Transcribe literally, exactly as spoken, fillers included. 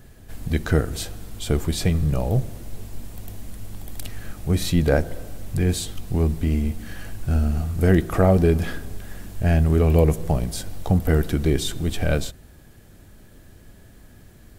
the curves. So if we say no, we see that this will be uh, very crowded and with a lot of points compared to this, which has